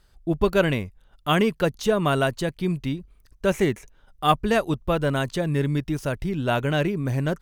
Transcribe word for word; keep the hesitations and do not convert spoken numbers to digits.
उपकरणे आणि कच्च्या मालाच्या किंमती तसेच आपल्या उत्पादनाच्या निर्मितीसाठी लागणारी मेहनत